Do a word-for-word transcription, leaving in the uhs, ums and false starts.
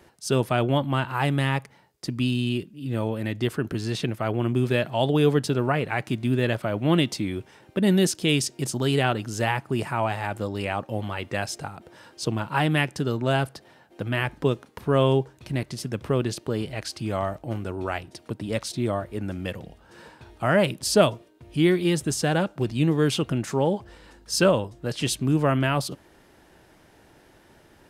So if I want my iMac to be, you know, in a different position, if I want to move that all the way over to the right, I could do that if I wanted to. But in this case, it's laid out exactly how I have the layout on my desktop. So my iMac to the left, the MacBook Pro connected to the Pro Display X T R on the right, with the X T R in the middle. All right, so here is the setup with universal control. So let's just move our mouse.